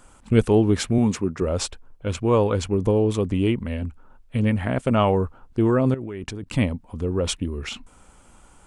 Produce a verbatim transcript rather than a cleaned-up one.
Smith Oldwick's wounds were dressed, as well as were those of the ape-man, and in half an hour they were on their way to the camp of their rescuers.